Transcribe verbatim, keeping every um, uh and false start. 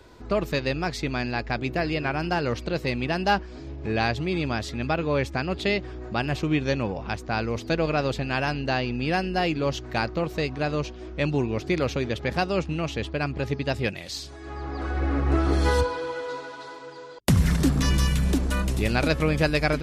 catorce de máxima en la capital y en Aranda, los trece en Miranda. Las mínimas, sin embargo, esta noche van a subir de nuevo hasta los cero grados en Aranda y Miranda y los catorce grados en Burgos. Cielos hoy despejados, no se esperan precipitaciones. Y en la red provincial de carreteras